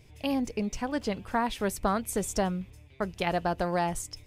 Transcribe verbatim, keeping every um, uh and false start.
and intelligent crash response system. Forget about the rest.